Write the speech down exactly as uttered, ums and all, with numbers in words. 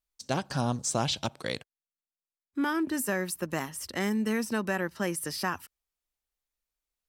dot com slash upgrade. Mom deserves the best, and there's no better place to shop.